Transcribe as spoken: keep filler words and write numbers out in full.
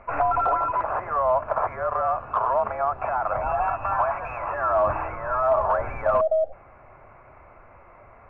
zero, Sierra, Romeo, Charlie. twenty, zero, Sierra, radio.